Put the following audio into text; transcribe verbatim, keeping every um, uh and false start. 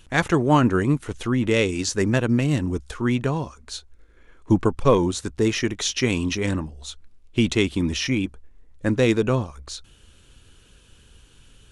After wandering for three days, they met a man with three dogs, who proposed that they should exchange animals, he taking the sheep and they the dogs.